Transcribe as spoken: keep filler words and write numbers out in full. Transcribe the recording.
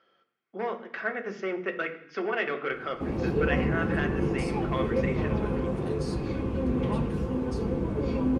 Well, kind of the same thing. Like, so one, I don't go to conferences, but I have had the same conversations with people.